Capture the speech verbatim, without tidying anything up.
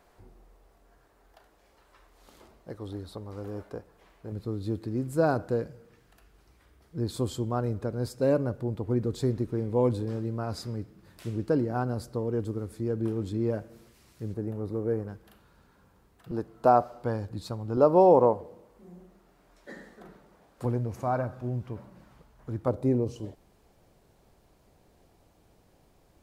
E così, insomma, vedete le metodologie utilizzate, le risorse umane interne e esterne, appunto quelli docenti coinvolti in linea di massimi lingua italiana, storia, geografia, biologia, limite lingua slovena. Le tappe, diciamo, del lavoro, volendo fare appunto ripartirlo su